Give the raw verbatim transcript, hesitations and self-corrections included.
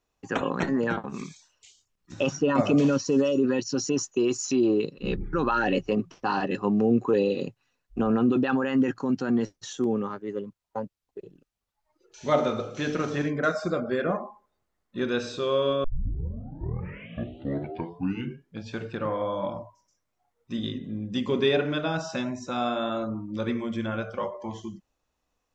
essere anche meno severi verso se stessi e provare, tentare, comunque no, non dobbiamo rendere conto a nessuno, capito? L'importante è quello. Guarda, Pietro, ti ringrazio davvero. Io adesso appunto qui e cercherò di, di godermela senza rimuginare troppo su